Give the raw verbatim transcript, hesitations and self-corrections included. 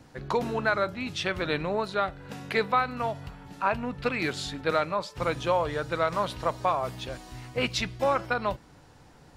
è come una radice velenosa che vanno a nutrirsi della nostra gioia, della nostra pace e ci portano